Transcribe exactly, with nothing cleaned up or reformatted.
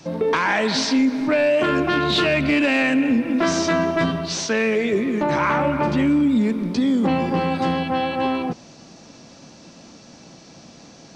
I see friends shaking hands, saying, how do you do?